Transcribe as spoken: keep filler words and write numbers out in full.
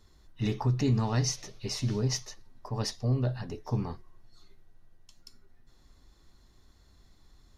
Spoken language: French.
Les côtés nord-est et sud-ouest correspondent à des communs.